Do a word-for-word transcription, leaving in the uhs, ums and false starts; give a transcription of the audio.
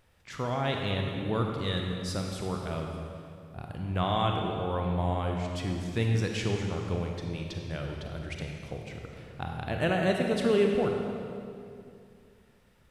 try and work in some sort of uh, nod or homage to things that children are going to need to know to understand culture. Uh, and, and I, I think that's really important.